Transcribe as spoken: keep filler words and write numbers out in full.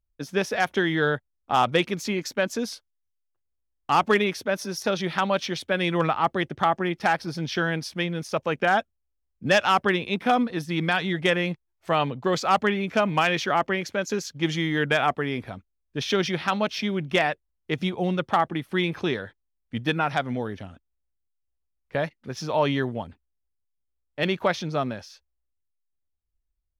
Is this after your uh, vacancy expenses? Operating expenses tells you how much you're spending in order to operate the property, taxes, insurance, maintenance, stuff like that. Net operating income is the amount you're getting from gross operating income minus your operating expenses, gives you your net operating income. This shows you how much you would get if you own the property free and clear, if you did not have a mortgage on it. Okay, this is all year one. Any questions on this?